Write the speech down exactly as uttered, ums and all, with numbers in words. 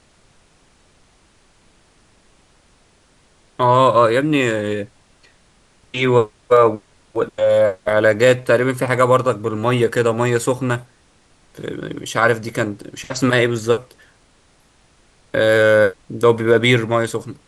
اه اه يا ابني. في و- و- علاجات تقريبا، في حاجة برضك بالمية كده، مية سخنة. مش عارف دي كانت، مش عارف اسمها ايه بالظبط. آه، ده بيبقى بير مية سخنة.